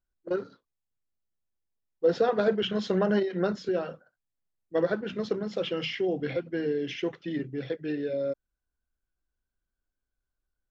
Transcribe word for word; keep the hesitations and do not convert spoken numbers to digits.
بس بس انا ما بحبش ناصر منهي منسي يعني. ما بحبش ناصر منسي عشان الشو، بيحب الشو كتير، بيحب